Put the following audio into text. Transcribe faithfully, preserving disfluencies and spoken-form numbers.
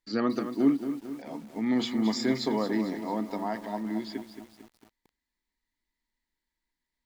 زي ما انت بتقول، هم مش ممثلين صغيرين يعني. هو انت معاك عمرو يوسف